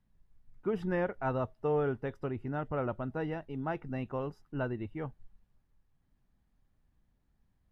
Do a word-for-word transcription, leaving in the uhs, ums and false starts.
Kushner adaptó el texto original para la pantalla y Mike Nichols la dirigió.